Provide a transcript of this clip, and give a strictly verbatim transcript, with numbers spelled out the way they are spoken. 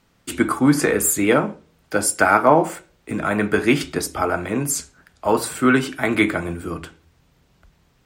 Ich begrüße es sehr, dass darauf in einem Bericht des Parlaments ausführlich eingegangen wird.